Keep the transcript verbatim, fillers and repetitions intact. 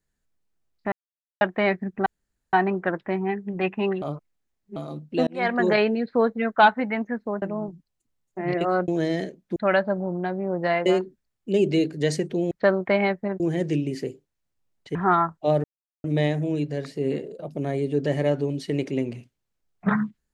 करते हैं, फिर प्लानिंग करते हैं, देखेंगे। हाँ हाँ, क्योंकि यार प्लानिंग मैं तो। गई नहीं, सोच रही हूँ, काफी दिन से सोच रही हूँ। अ, देख और तू है तू थोड़ा सा घूमना भी हो जाएगा। देख, नहीं देख, जैसे तू चलते हैं फिर। तू है दिल्ली से, ठीक, हाँ। और मैं हूँ इधर से, अपना ये जो देहरादून से निकलेंगे,